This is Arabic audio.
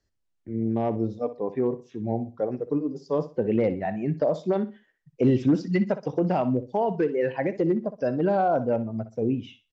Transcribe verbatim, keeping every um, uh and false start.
ما بالظبط، هو في ورك فروم هوم والكلام ده كله، بس هو استغلال. يعني انت اصلا الفلوس اللي انت بتاخدها مقابل الحاجات اللي انت بتعملها ده ما ما تساويش.